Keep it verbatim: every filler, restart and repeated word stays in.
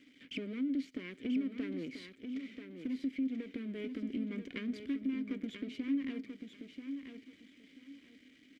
Zolang de staat in lockdown is. Vanaf de vierde lockdownweek kan iemand aanspraak maken op een speciale uitkering.